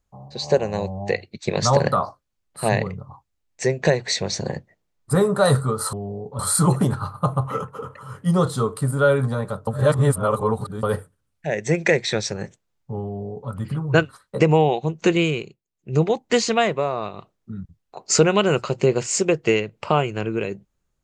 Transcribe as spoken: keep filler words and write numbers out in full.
そしたら治っていきましたね。治った。すはい。ごいな。全回復しましたね。全回復、そう、すごいな。命を削られるんじゃないかと。やめならこのことで。はい、全回復しましたね。おー、あ、できるもんな。なん、え、でも、本当に、登ってしまえば、うん。それまでの過程がすべてパーになるぐらい